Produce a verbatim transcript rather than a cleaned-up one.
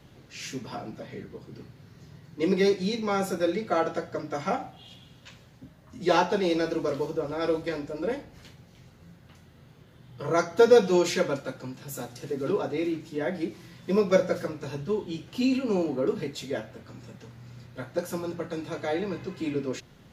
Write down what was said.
ಶುಭ ಅಂತ ಹೇಳಬಹುದು. ನಿಮಗೆ ಈ ಮಾಸದಲ್ಲಿ ಕಾಡತಕ್ಕಂತಹ ಯಾತನೆ ಏನಾದ್ರೂ ಬರಬಹುದು. ಅನಾರೋಗ್ಯ ಅಂತಂದ್ರೆ ರಕ್ತದ ದೋಷ ಬರ್ತಕ್ಕಂತಹ ಸಾಧ್ಯತೆಗಳು, ಅದೇ ರೀತಿಯಾಗಿ ನಿಮಗ್ ಬರ್ತಕ್ಕಂತಹದ್ದು ಈ ಕೀಲು ನೋವುಗಳು ಹೆಚ್ಚಿಗೆ ಆಗ್ತಕ್ಕಂಥದ್ದು. ರಕ್ತಕ್ಕೆ ಸಂಬಂಧಪಟ್ಟಂತಹ ಕಾಯಿಲೆ ಮತ್ತು ಕೀಲು ದೋಷ